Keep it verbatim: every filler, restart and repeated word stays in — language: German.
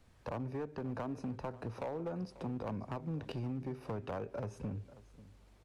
Dann wird den ganzen Tag gefaulenzt und am Abend gehen wir feudal essen.